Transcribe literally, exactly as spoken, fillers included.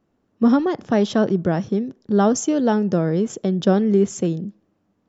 Muhammad Faishal Ibrahim Lau Siew Lang Doris and John Le Cain